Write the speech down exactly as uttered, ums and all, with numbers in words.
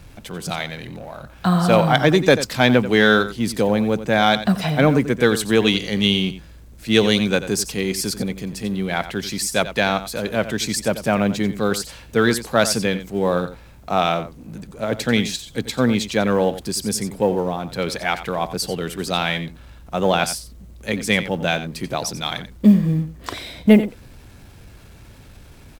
to resign anymore. Uh, so I, I think that's kind of where he's going with that. Okay. I don't think that there's really any feeling that this case is going to continue after she stepped down. After she steps down on June first, there is precedent for uh, attorneys attorneys general dismissing quo warrantos after office holders resign. Uh, the last example of that in two thousand nine. Mm-hmm. No, no.